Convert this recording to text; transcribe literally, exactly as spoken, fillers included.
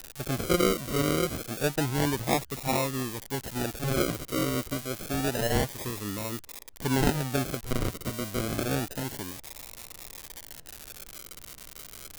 The considerate good and open-handed hospitality reflected the intelligent esteem people treated all officers and men could not have been supposed to be doing many thankfulness.